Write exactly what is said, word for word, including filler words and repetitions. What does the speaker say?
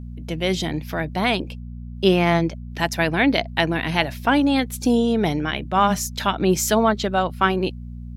division for a bank. And that's where I learned it. I learned I had a finance team, and my boss taught me so much about finding